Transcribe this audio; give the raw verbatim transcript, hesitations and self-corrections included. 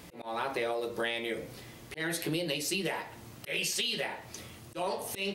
All out, they all look brand new. Parents come in, they see that. They see that. Don't think